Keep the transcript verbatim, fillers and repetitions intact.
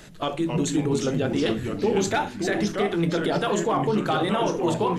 आपकी दूसरी डोज लग जाती है तो उसका सर्टिफिकेट निकल के आता है, उसको आपको निकाल लेना और उसको